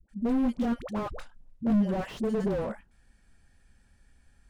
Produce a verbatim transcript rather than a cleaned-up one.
Booth jumped up and rushed to the door.